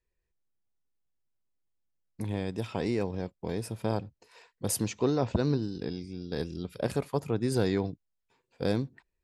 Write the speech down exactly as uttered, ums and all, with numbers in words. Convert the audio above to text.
هي دي حقيقة وهي كويسة فعلا، بس مش كل أفلام ال- ال- اللي في آخر فترة دي زيهم، فاهم؟